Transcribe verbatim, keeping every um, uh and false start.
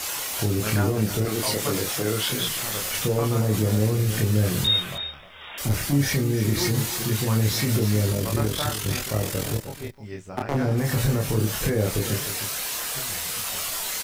Ολοκληρώνει τώρα της απελευθέρωσης στο όνομα διαμόνου του μένου. Αυτή η συνείδηση είχε μια σύντομη αναδίωση στο Σπάρτακο, αλλά ανέκαθεν απορριπταία το τέτοιο.